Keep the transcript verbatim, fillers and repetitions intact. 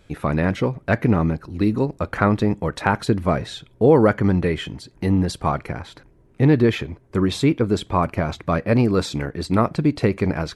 financial, economic, legal, accounting, or tax advice or recommendations in this podcast. In addition, the receipt of this podcast by any listener is not to be taken as